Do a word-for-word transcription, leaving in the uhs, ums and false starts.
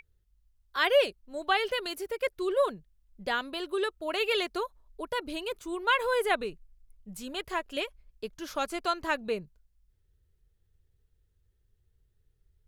আরে, মোবাইলটা মেঝে থেকে তুলুন। ডাম্বেলগুলো পড়ে গেলে তো ওটা ভেঙে চুরমার হয়ে যাবে। জিমে থাকলে একটু সচেতন থাকবেন।